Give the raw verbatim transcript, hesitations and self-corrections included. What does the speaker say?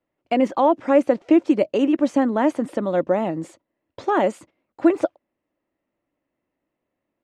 and is all priced at fifty to eighty percent less than similar brands. Plus, Quince